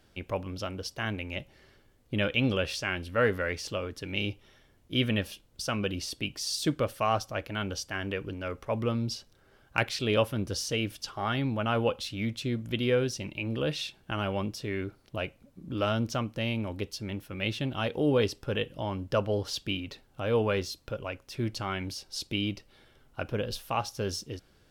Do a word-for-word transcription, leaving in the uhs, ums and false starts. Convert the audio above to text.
any problems understanding it. You know, English sounds very, very slow to me. Even if somebody speaks super fast, I can understand it with no problems. Actually, often to save time, when I watch YouTube videos in English and I want to like learn something or get some information, I always put it on double speed. I always put like two times speed. I put it as fast as is